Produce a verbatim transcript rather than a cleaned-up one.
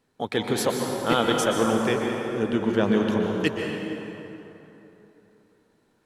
En quelque sorte, hein, avec sa volonté de gouverner autrement.